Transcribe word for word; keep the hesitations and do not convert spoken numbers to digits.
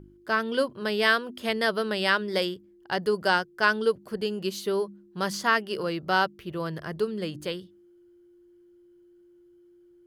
ꯀꯥꯡꯂꯨꯞ ꯃꯌꯥꯝ ꯈꯦꯟꯅꯕ ꯃꯌꯥꯝ ꯂꯩ, ꯑꯗꯨꯒ ꯀꯥꯡꯂꯨꯞ ꯈꯨꯗꯤꯡꯒꯤꯁꯨ ꯃꯁꯥꯒꯤ ꯑꯣꯏꯕ ꯐꯤꯔꯣꯟ ꯑꯗꯨꯝ ꯂꯩꯖꯩ꯫